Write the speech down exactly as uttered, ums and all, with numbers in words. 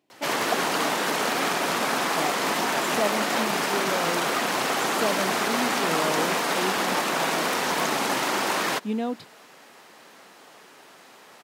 seven two zero, seven three zero, eight five. You note